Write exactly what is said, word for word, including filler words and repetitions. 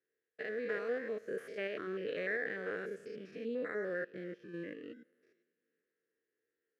Every dollar helps us stay on the air and allows us to continue our work in the community.